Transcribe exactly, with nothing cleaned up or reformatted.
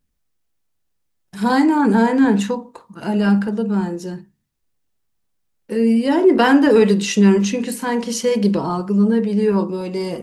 Aynen aynen çok alakalı bence. Ee, Yani ben de öyle düşünüyorum. Çünkü sanki şey gibi algılanabiliyor böyle